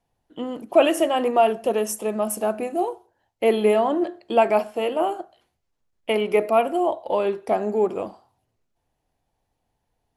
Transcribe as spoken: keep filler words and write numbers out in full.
Mm, ¿Cuál es el animal terrestre más rápido? ¿El león, la gacela, el guepardo o el canguro?